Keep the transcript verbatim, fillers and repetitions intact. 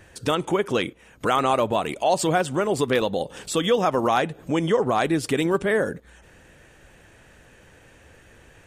Done quickly. Brown Auto Body also has rentals available, so you'll have a ride when your ride is getting repaired.